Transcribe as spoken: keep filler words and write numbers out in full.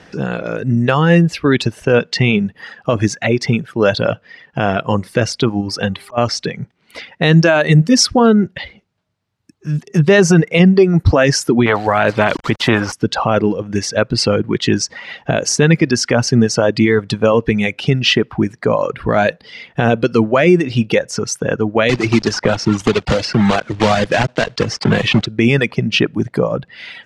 uh, nine through to thirteen of his eighteenth letter uh, on festivals and fasting. And uh, in this one, th- there's an ending place that we arrive at, which is the title of this episode, which is uh, Seneca discussing this idea of developing a kinship with God, right? Uh, but the way that he gets us there, the way that he discusses that a person might arrive at that destination to be in a kinship with God,